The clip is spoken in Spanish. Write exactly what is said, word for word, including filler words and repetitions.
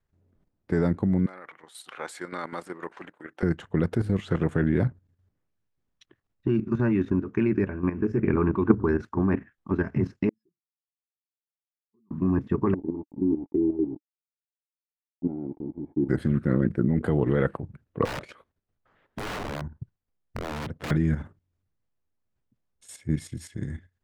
Te dan como una ros- ración nada más de brócoli cubierta de chocolate, ¿eso se referirá? Sí, o sea, yo siento que literalmente sería lo único que puedes comer. O sea, es eso, comer chocolate. No, entonces sí, definitivamente nunca volver a comprarlo. No, no, hartaría. Sí, sí, sí.